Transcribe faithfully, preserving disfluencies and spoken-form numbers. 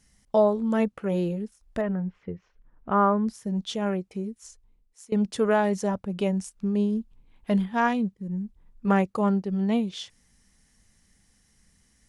All my prayers, penances, alms, and charities seem to rise up against me and heighten my condemnation.